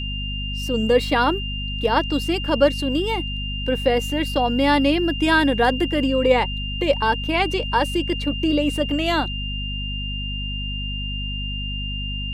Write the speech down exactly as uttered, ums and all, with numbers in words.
सुंदरश्याम, क्या तुसें खबर सुनी ऐ? प्रोफैसर सौम्या ने मतेहान रद्द करी ओड़ेआ ऐ ते आखेआ ऐ जे अस इक छुट्टी लेई सकने आं!